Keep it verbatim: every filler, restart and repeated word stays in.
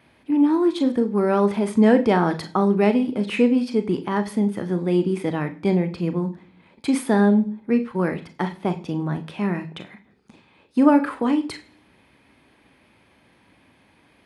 Your knowledge of the world has no doubt already attributed the absence of the ladies at our dinner table to some report affecting my character. You are quite